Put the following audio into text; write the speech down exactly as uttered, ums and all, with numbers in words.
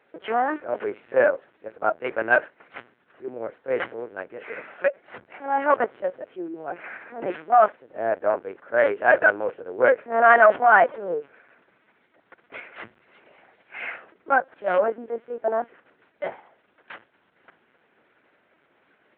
The charm over itself, just about big enough. A few more spacefuls and I guess it'll fit. Well, I hope it's just a few more. I'm exhausted. Uh, don't be crazy. I've done most of the work. And I know why, too. Look, Joe, isn't this deep enough?